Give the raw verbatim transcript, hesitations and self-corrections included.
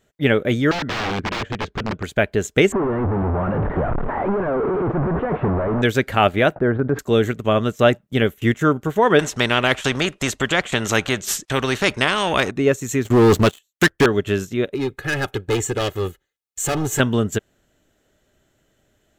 you know, a year ago, you could actually just put in the prospectus basically anything you wanted. Yeah. You know, it's a projection, right? There's a caveat. There's a disclosure at the bottom that's like, you know, future performance may not actually meet these projections. Like, it's totally fake. Now, I, the S E C's rule is much stricter, which is you, you kind of have to base it off of some semblance of